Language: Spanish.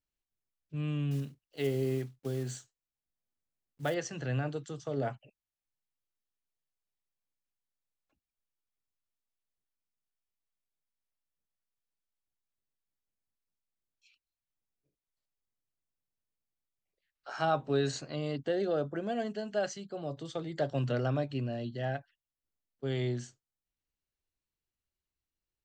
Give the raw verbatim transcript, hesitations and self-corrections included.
Mm, eh, pues vayas entrenando tú sola. Ajá, pues eh, te digo, primero intenta así como tú solita contra la máquina y ya, pues